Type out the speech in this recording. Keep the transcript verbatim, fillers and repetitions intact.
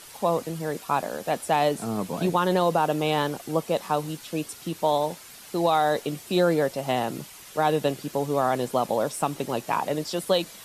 quote in Harry Potter that says, oh, boy. You want to know about a man, look at how he treats people who are inferior to him rather than people who are on his level, or something like that. And it's just like,